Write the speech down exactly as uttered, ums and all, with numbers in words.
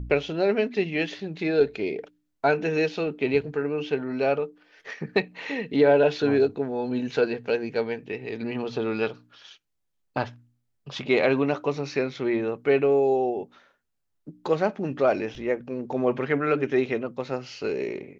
Personalmente yo he sentido que antes de eso quería comprarme un celular y ahora ha subido Claro. como mil soles prácticamente el mismo celular. Ah, Así que algunas cosas se han subido, pero cosas puntuales, ya como, como por ejemplo lo que te dije, ¿no? Cosas eh,